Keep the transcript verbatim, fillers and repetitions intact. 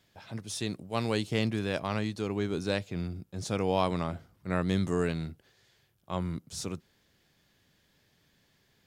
one hundred percent. One way you can do that, I know you do it a wee bit, Zach, and, and so do I when I when I remember, and I'm sort of